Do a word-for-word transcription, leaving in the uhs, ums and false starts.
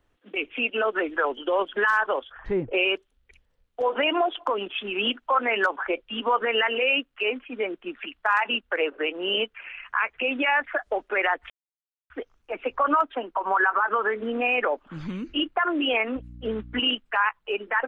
decirlo de los dos lados. Sí. Eh, podemos coincidir con el objetivo de la ley, que es identificar y prevenir aquellas operaciones que se conocen como lavado de dinero. Uh-huh. Y también implica el dar